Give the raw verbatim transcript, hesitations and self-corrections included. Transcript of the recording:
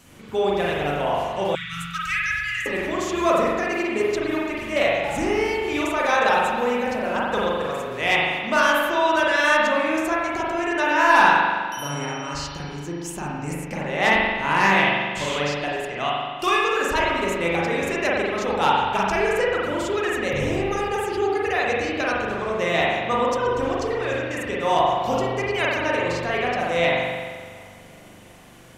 こういいんじゃないかなと思います。というわけでですね、今週は全体的にめっちゃ魅力的で、全員に良さがある熱盛ガチャだなって思ってますよね。まあそうだな、女優さんに例えるなら、まあ山下美月さんですかね。はい、この前知ったんですけど。ということで最後にですね、ガチャ優先度やっていきましょうか。ガチャ優先度今週はですね、エーマイナス 評価ぐらい上げていいかなってところで、まあもちろん手持ちにもよるんですけど、個人的にはかなり推したいガチャで、